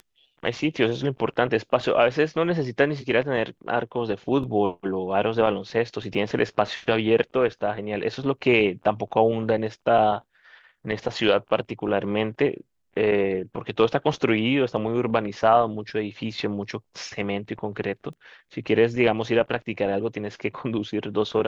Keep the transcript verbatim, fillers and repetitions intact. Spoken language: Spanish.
Hay sitios, eso es lo importante, espacio. A veces no necesitas ni siquiera tener arcos de fútbol o aros de baloncesto. Si tienes el espacio abierto, está genial. Eso es lo que tampoco abunda en esta, en esta ciudad particularmente, eh, porque todo está construido, está muy urbanizado, mucho edificio, mucho cemento y concreto. Si quieres, digamos, ir a practicar algo, tienes que conducir dos horas